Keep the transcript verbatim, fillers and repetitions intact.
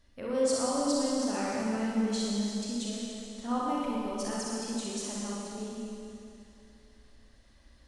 It was always my desire and my ambition as a teacher to help my pupils as my teachers had helped me.